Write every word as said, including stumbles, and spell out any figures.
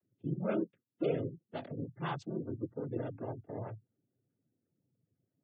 he wrote there that in the past movies before they had gone far,